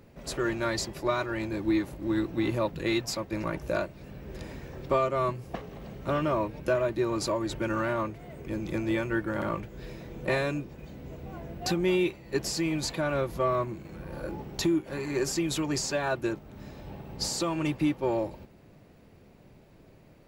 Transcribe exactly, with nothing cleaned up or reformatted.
It's very nice and flattering that we've we, we helped aid something like that. But um, I don't know, that ideal has always been around in, in the underground. And to me, it seems kind of, um, too, it seems really sad that so many people